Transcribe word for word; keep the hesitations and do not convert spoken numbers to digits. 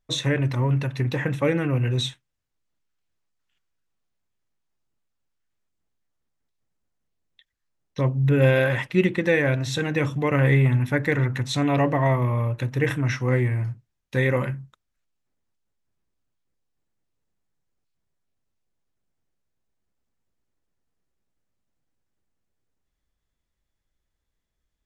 خلاص هانت اهو. انت بتمتحن فاينل ولا لسه؟ طب آه، احكي لي كده، يعني السنة دي اخبارها ايه؟ انا فاكر كانت سنة رابعة كانت رخمة شوية يعني. انت ايه رأيك؟